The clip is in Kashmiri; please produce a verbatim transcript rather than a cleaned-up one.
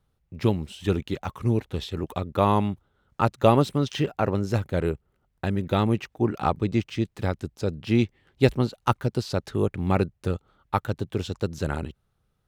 جوم ضِلعہٕ کہِ اکھنوٗر تحصیلُک اکھ گام۔ اَتھ گامَس منٛز چھِ ارونزاہ گَرٕ۔ اَمہِ گامٕچ کُل آبٲدی چھِ ترے ہتھ ژتجی یَتھ منٛز اکھ ہتھ ستہأٹھ مرد تہٕ اکھ ہتھ ترٗسَتتھ زنانہٕ۔